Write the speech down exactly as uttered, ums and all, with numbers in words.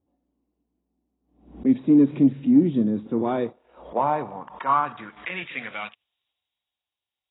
We've seen his confusion as to why, why won't God do anything about